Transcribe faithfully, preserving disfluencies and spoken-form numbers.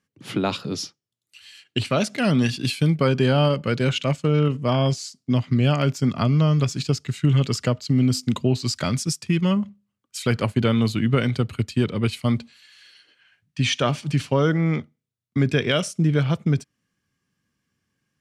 flach ist. Ich weiß gar nicht. Ich finde, bei der, bei der Staffel war es noch mehr als in anderen, dass ich das Gefühl hatte, es gab zumindest ein großes ganzes Thema. Ist vielleicht auch wieder nur so überinterpretiert, aber ich fand die Staffel, die Folgen mit der ersten, die wir hatten, mit